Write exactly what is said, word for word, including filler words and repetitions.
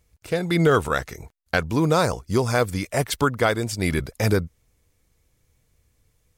can be nerve-wracking. At Blue Nile, you'll have the expert guidance needed and a